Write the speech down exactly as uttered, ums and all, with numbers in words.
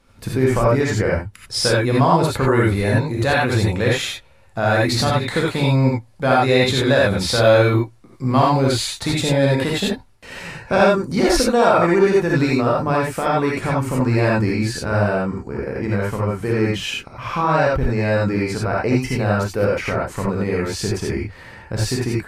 to thirty-five years ago. So your mom was Peruvian, your dad was English. Uh, you started cooking about the age of eleven, so mom was teaching you in the kitchen? Um, yes and no. I mean, we lived in Lima. My family come from the Andes, um, you know, from a village high up in the Andes, about eighteen hours dirt track from the nearest city, a city